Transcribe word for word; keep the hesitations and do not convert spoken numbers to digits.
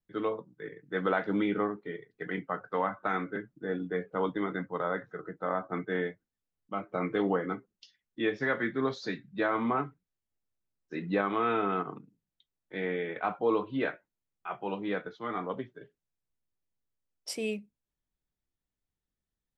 capítulo de, de Black Mirror que, que me impactó bastante del- de, esta última temporada, que creo que está bastante, bastante buena. Y ese capítulo se llama, se llama eh, Apología. Apología, ¿te suena? ¿Lo viste? Sí,